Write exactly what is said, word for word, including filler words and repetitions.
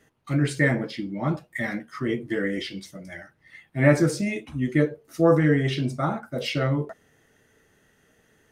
understand what you want and create variations from there. And as you'll see, you get four variations back that show